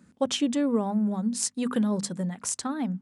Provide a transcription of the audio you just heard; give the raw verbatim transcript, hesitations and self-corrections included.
What you do wrong once, you can alter the next time.